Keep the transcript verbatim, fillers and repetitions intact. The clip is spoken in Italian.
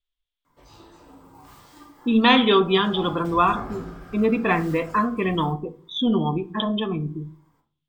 Il meglio di Angelo Branduardi e ne riprende anche le note su nuovi arrangiamenti.